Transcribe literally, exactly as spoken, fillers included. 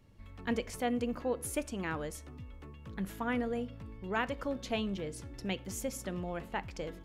and extending court sitting hours. And finally, radical changes to make the system more effective,